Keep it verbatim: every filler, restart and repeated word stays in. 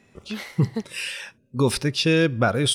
گفته که برای